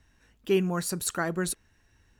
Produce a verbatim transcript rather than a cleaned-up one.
gain more subscribers,